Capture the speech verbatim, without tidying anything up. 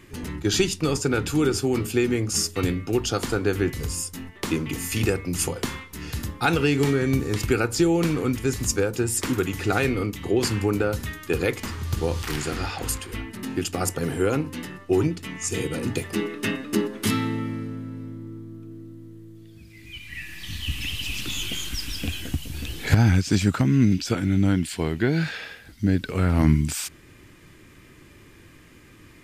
Geschichten aus der Natur des Hohen Flemings von den Botschaftern der Wildnis, dem gefiederten Volk. Anregungen, Inspirationen und Wissenswertes über die kleinen und großen Wunder direkt vor unserer Haustür. Viel Spaß beim Hören und selber entdecken. Ja, herzlich willkommen zu einer neuen Folge mit eurem